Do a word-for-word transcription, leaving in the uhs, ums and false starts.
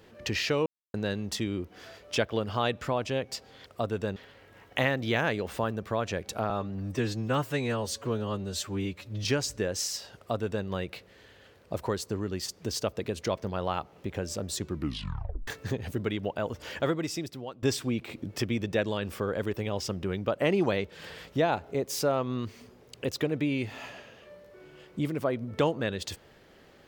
to show, and then to Jekyll and Hyde project, other than, and yeah, you'll find the project. Um, there's nothing else going on this week, just this, other than like, of course, the really the stuff that gets dropped in my lap because I'm super busy. everybody, everybody seems to want this week to be the deadline for everything else I'm doing. But anyway, yeah, it's um, it's going to be, even if I don't manage to